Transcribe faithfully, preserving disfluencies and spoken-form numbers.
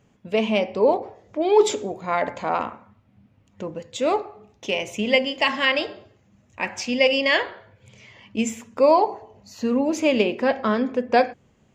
वह तो पूंछ उखाड़ था। तो बच्चों, कैसी लगी कहानी? अच्छी लगी ना? इसको शुरू से लेकर अंत तक